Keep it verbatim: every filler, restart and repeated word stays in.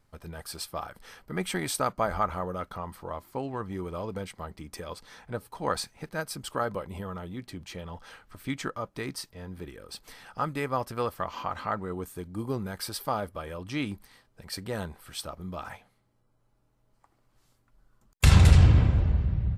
with the Nexus five. But make sure you stop by hot hardware dot com for our full review with all the benchmark details. And of course, hit that subscribe button here on our YouTube channel for future updates and videos. I'm Dave Altavilla for Hot Hardware with the Google Nexus five by L G. Thanks again for stopping by.